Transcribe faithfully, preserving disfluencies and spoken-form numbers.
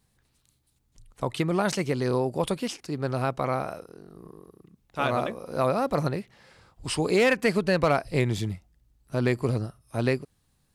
þá kemur landsleikjalið og gott og gilt, ég meina það er bara það bara, er þannig já, já, það er bara þannig og svo er þetta einhvern veginn bara einu sinni það leikur þarna, það leikur